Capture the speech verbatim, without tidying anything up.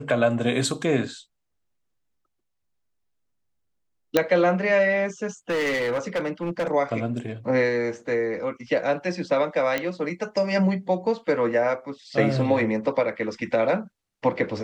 Calandre, ¿eso qué es? La calandria es este, básicamente un carruaje. Calandria. Este, o- ya antes se usaban caballos, ahorita todavía muy pocos, pero ya pues se hizo un Ah, movimiento para que los quitaran, porque pues